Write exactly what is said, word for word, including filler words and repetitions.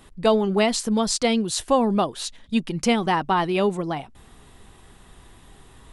Going west, the Mustang was foremost. You can tell that by the overlap.